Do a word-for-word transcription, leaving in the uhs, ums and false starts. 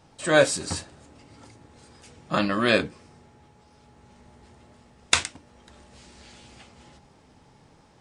stresses on the rib.